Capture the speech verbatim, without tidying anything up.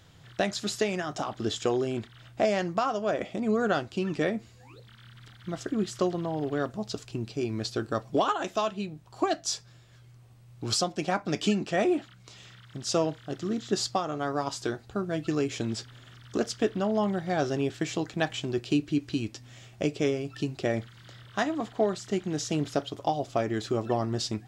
Thanks for staying on top of this, Jolene. Hey, and by the way, any word on King K? I'm afraid we still don't know the whereabouts of King K, Mister Grub. What? I thought he quit! Was something happened to King K? And so, I deleted his spot on our roster, per regulations. Blitzpit no longer has any official connection to K P Pete, aka King K. I have of course taken the same steps with all fighters who have gone missing.